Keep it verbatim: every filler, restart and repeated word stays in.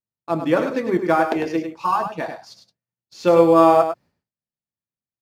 Um, the other thing we've got is a podcast. So uh,